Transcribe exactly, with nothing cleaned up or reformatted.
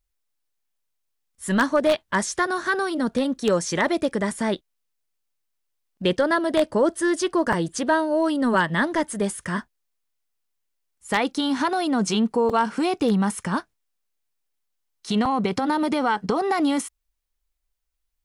スマホで明日のハノイの天気を調べてください。ベトナムで交通事故が一番多いのは何月ですか？最近ハノイの人口は増えていますか？昨日ベトナムではどんなニュース